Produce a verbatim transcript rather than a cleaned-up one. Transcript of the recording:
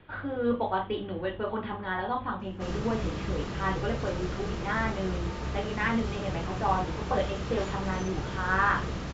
คือปกติหนูเป็นคนทำงานแล้วต้องฟังเพลงไปด้วยเฉยๆค่ะหนูก็เลยเปิด ยูทูบ อีกหน้านึงแล้วอีกหน้านึงเนี่ยเห็นไหมคะจอหนูก็เปิด Excel ทำงานอยู่ค่ะ